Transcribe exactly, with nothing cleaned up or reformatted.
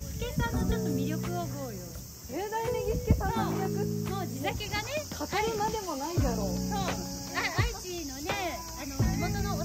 助さんのちょっと魅力をどうよ。雄大ネギ助さんの魅力。そう、地酒がね、語るまでもないだろう。そう、愛知のね、あの地元の